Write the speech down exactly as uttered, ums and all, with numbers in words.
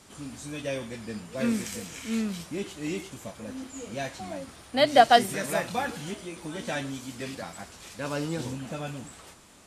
sinajyayo gedden wayo gedden yechi yechi tufakula yachi mai nedda kazi bantu yechi ko yachi anyigidde mudakati dabanyinyo mutabano